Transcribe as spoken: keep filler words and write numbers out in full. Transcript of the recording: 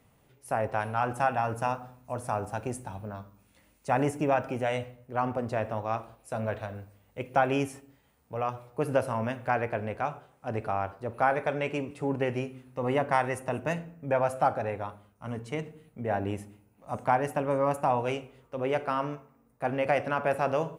सहायता, NALSA, DALSA और salsa की स्थापना। चालीस की बात की जाए, ग्राम पंचायतों का संगठन। इकतालीस बोला कुछ दशाओं में कार्य करने का अधिकार। जब कार्य करने की छूट दे दी तो भैया कार्यस्थल पर व्यवस्था करेगा, अनुच्छेद बयालीस। अब कार्यस्थल पर व्यवस्था हो गई तो भैया काम करने का इतना पैसा दो